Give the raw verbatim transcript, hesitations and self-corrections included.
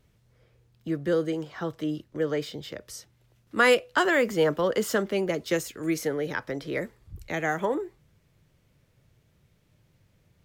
you're building healthy relationships. My other example is something that just recently happened here at our home.